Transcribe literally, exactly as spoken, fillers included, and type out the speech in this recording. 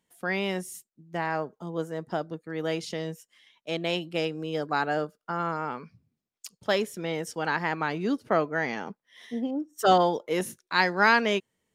friends that was in public relations, and they gave me a lot of um, placements when I had my youth program. Mm-hmm. So it's ironic